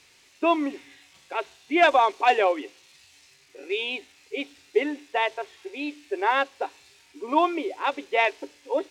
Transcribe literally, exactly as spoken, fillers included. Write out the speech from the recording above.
Dumjas, kas dievām paļaujas. Drīz izpilsētas svīts nāca, glumi apģērbts uz